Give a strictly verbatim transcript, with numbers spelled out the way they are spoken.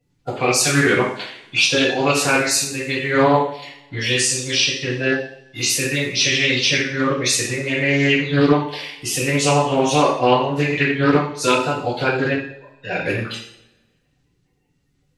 Parasını veriyorum. İşte oda servisinde geliyor. Ücretsiz bir şekilde istediğim içeceği içebiliyorum, istediğim yemeği yiyebiliyorum, istediğim zaman havuza anında girebiliyorum. Zaten otellerin, yani benim